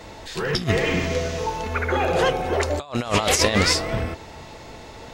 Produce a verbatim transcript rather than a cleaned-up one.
Oh no, not Samus.